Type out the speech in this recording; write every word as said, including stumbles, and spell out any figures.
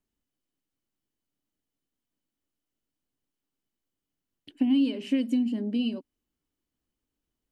反正也是精神病有